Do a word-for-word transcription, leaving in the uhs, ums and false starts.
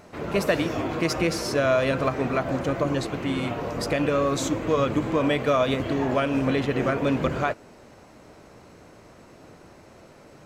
Kes tadi, kes-kes uh, yang telah pun berlaku, contohnya seperti skandal super duper mega iaitu One Malaysia Development Berhad